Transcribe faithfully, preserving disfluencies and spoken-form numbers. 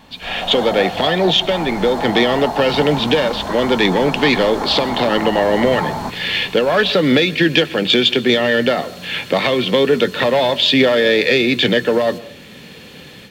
so that a final spending bill can be on the president's desk, one that he won't veto, sometime tomorrow morning. There are some major differences to be ironed out. The House voted to cut off C I A aid to Nicaragua.